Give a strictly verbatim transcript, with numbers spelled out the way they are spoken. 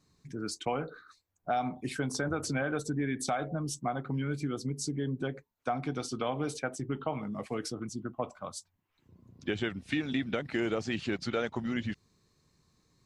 Das ist toll. Ähm, ich finde es sensationell, dass du dir die Zeit nimmst, meiner Community was mitzugeben. Dirk, danke, dass du da bist. Herzlich willkommen im Erfolgsoffensive Podcast. Ja, Steffen, vielen lieben Dank, dass ich zu deiner Community